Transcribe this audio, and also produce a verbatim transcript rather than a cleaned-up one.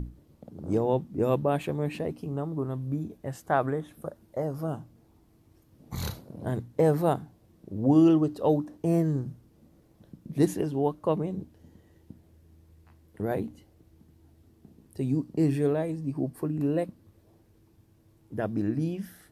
your your Basham Rashai kingdom gonna be established forever and ever, world without end. This is what coming, right? So you Israelites, the hopeful elect that believe